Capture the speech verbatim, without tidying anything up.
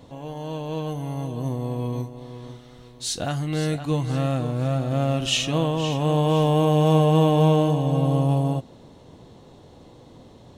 صحن گوهر شاه